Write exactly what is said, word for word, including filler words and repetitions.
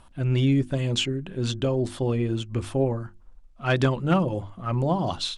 And the youth answered as dolefully as before, "I don't know. I'm lost."